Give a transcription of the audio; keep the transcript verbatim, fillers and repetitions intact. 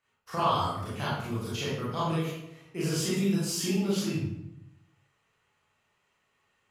Prague, the capital of the Czech Republic, is a city that seamlessly